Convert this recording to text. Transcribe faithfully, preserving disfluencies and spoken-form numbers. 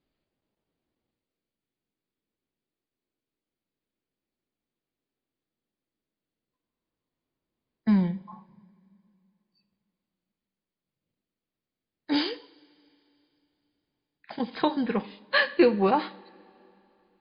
응. 처음 들어. 이거 뭐야?